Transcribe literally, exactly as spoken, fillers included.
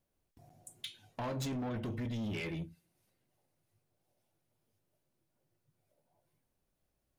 Oggi molto più di ieri.